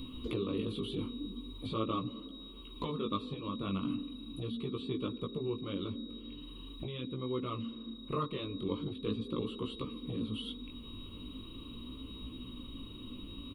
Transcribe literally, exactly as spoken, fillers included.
Kellä Jeesus, ja saadaan kohdata sinua tänään. Jeesus, kiitos siitä, että puhut meille niin, että me voidaan rakentua yhteisestä uskosta, Jeesus.